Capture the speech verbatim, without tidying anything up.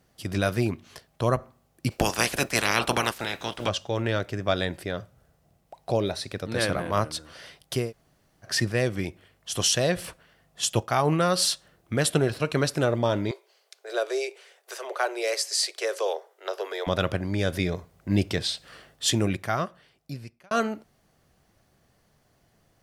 Και δηλαδή τώρα υποδέχεται τη Ρεάλ, τον Παναθηναϊκό, την Μπασκόνια και τη Βαλένθια. Κόλαση και τα ναι, τέσσερα ναι, μάτς. Ναι, ναι. Και ταξιδεύει στο ΣΕΦ, στο Κάουνας, μέσα στον Ερυθρό και μέσα στην Αρμάνι. Δηλαδή δεν θα μου κάνει αίσθηση και εδώ να δω μια ομάδα να παίρνει μία-δύο νίκες συνολικά. Ειδικά αν